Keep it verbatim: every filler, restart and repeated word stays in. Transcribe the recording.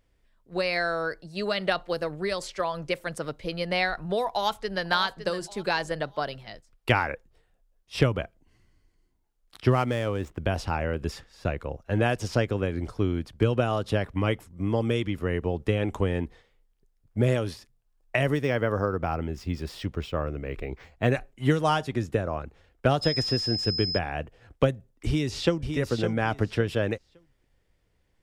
where you end up with a real strong difference of opinion there. More often than not, often those than two guys end up butting heads. Got it. Show bet. Jerod Mayo is the best hire of this cycle, and that's a cycle that includes Bill Belichick, Mike, well, maybe Vrabel, Dan Quinn. Mayo's, everything I've ever heard about him is he's a superstar in the making. And your logic is dead on. Belichick assistants have been bad, but he is so he different is so, than Matt Patricia. And